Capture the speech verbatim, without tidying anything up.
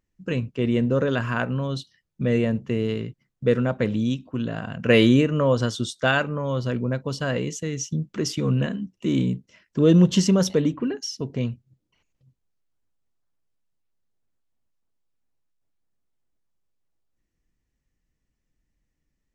siempre queriendo relajarnos mediante ver una película, reírnos, asustarnos, alguna cosa de esa. Es impresionante. ¿Tú ves muchísimas películas o qué?